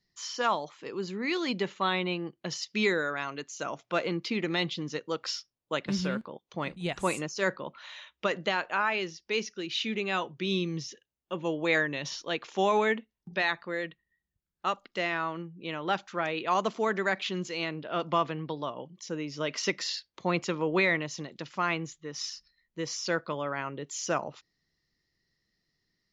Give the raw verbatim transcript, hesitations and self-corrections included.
itself, it was really defining a sphere around itself, but in two dimensions, it looks like a mm-hmm. circle, point, yes. point in a circle. But that eye is basically shooting out beams of awareness, like forward, backward, up, down, you know, left, right, all the four directions and above and below. So these like six points of awareness, and it defines this this circle around itself.